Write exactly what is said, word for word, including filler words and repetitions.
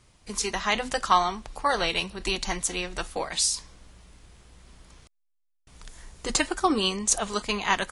You can see the height of the column correlating with the intensity of the force. The typical means of looking at a